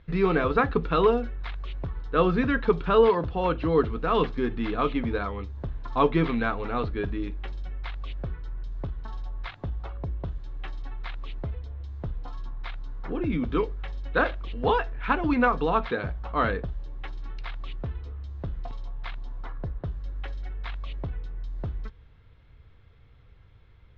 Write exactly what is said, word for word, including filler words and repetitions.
D on that. Was that Capella? That was either Capella or Paul George, but that was good D. I'll give you that one. I'll give him that one. That was good D. What are you doing? That, what? How do we not block that? Alright.